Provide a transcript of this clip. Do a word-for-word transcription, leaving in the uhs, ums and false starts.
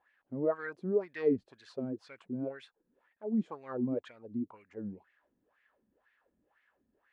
However, it's early days to decide such matters, and we shall learn much on the depot journey.